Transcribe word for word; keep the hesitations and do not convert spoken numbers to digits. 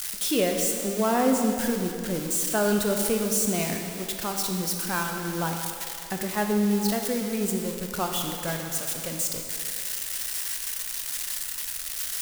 Chios, the wise and prudent prince, fell into a fatal snare, which cost him his crown and life, after having used every reasonable precaution to guard himself against it.